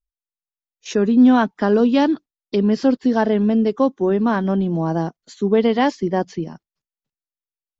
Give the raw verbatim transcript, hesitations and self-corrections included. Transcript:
Xoriñoak kaloian hemezortzigarren mendeko poema anonimoa da, zubereraz idatzia.